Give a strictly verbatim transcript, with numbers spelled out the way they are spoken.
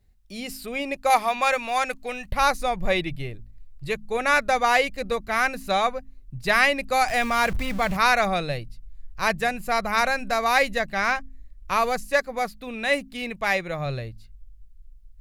ई सुनि कऽ हमर मन कुण्ठासँ भरि गेल जे कोना दवाइक दोकानसभ जानि कऽ एमआरपी बढ़ा रहल अछि आ जनसाधारण दवाइ जकाँ आवश्यक वस्तु नहि कीनि पाबि रहल अछि।